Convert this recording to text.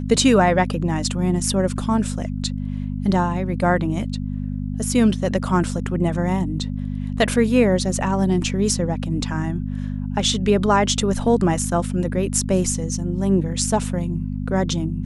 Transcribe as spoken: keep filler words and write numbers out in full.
The two I recognized were in a sort of conflict, and I, regarding it, assumed that the conflict would never end, that for years, as Alan and Teresa reckoned time, I should be obliged to withhold myself from the great spaces and linger, suffering, grudging,